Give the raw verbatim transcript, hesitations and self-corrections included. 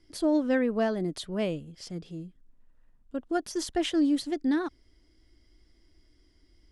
"It's all very well in its way," said he, "but what's the special use of it now?"